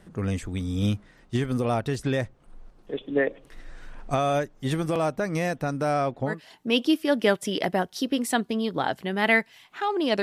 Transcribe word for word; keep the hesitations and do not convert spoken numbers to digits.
多人属于日本dollar这是嘞，这是嘞。Uh, make you feel guilty about keeping something you love, no matter how many other